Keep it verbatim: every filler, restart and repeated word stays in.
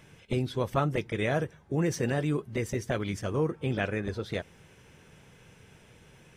en su afán de crear un escenario desestabilizador en las redes sociales.